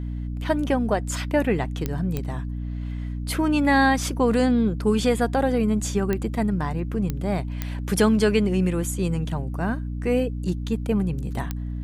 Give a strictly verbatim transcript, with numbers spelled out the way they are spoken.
편견과 차별을 낳기도 합니다. 촌이나 시골은 도시에서 떨어져 있는 지역을 뜻하는 말일 뿐인데 부정적인 의미로 쓰이는 경우가 꽤 있기 때문입니다.